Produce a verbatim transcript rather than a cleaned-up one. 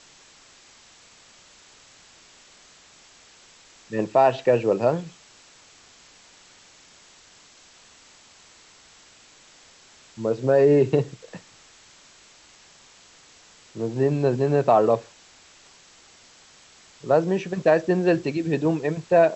ما ينفعش كاجوال ها. ما اسمها ايه؟ نازلين نازلين نتعرف. لازم نشوف انت عايز تنزل تجيب هدوم امتى